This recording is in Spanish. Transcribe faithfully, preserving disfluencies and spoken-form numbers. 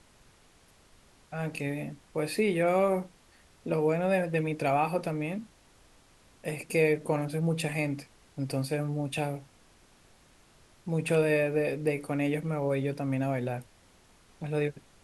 Ah, qué bien. Pues sí, yo, lo bueno de, de mi trabajo también es que conoces mucha gente. Entonces, mucha, mucho de, de, de con ellos me voy yo también a bailar. Es lo divertido.